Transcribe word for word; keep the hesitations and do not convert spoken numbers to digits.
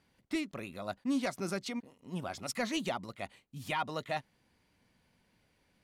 Ты прыгала. Неясно зачем. Неважно, скажи яблоко. Яблоко.